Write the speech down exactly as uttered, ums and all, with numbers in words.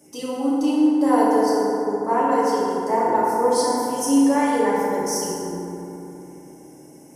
T'últim de desenvolupar l'agilitat, la força física i la flexibilitat.